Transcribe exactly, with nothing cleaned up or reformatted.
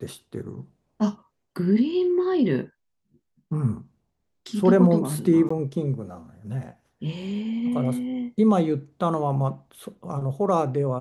て知ってる？あ、グリーンマイル。うん。聞いたことそれもがあるな。スティーブン・キングなのよね。だからええ今言ったのは、まあ、そあのホラーでは